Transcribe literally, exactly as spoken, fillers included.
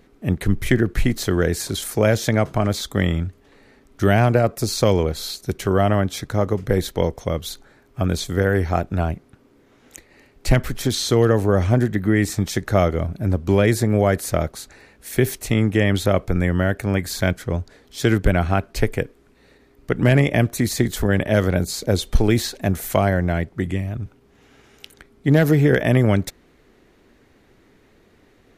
and computer pizza races flashing up on a screen drowned out the soloists, the Toronto and Chicago baseball clubs, on this very hot night. Temperatures soared over one hundred degrees in Chicago, and the blazing White Sox, fifteen games up in the American League Central, should have been a hot ticket. But many empty seats were in evidence as police and fire night began. You never hear anyone